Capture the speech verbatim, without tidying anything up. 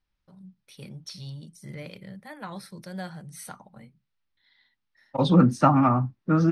田鸡之类的，但老鼠真的很少诶、老鼠很脏啊，就是